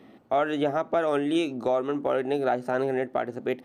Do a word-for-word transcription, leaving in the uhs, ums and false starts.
और यहाँ पर only government polytechnic Rajasthan candidate participate